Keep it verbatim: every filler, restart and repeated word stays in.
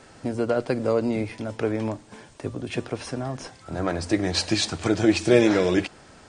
je zadatak da od njih napravimo te buduće profesionalce. Nema, ne stigneš ti što pored ovih treninga ovoliki.